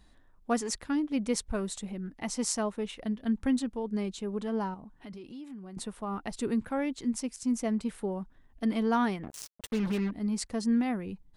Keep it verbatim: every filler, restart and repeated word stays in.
was as kindly disposed to him as his selfish and unprincipled nature would allow, and he even went so far as to encourage in sixteen seventy-four an alliance between him and his cousin Mary,